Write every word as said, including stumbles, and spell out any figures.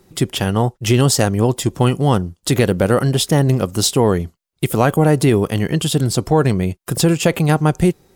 YouTube channel, Geno Samuel two point one, to get a better understanding of the story. If you like what I do and you're interested in supporting me, consider checking out my Patreon.